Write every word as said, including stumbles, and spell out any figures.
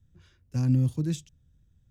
در نوع خودش